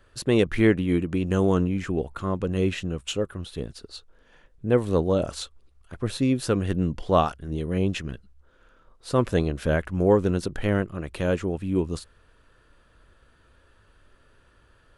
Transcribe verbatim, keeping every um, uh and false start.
This may appear to you to be no unusual combination of circumstances. Nevertheless, I perceive some hidden plot in the arrangement. Something, in fact, more than is apparent on a casual view of the